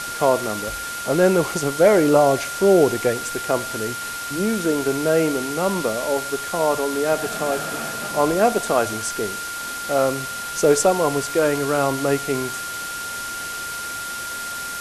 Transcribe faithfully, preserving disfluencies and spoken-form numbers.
card number. And then there was a very large fraud against the company using the name and number of the card on the, adverti on the advertising scheme. Um, so someone was going around making